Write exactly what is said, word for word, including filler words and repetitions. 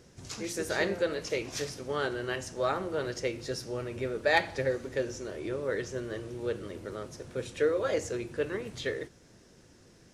He says, I'm going to take just one. And I said, well, I'm going to take just one and give it back to her because it's not yours. And then he wouldn't leave her alone, so I pushed her away so he couldn't reach her.